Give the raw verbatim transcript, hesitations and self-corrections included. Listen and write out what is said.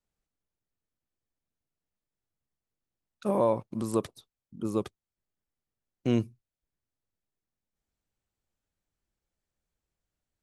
اه بالظبط بالظبط. امم.